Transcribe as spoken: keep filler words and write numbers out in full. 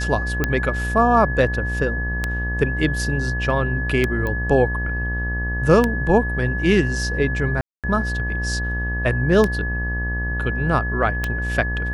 Atlas would make a far better film than Ibsen's John Gabriel Borkman, though Borkman is a dramatic masterpiece, and Milton could not write an effective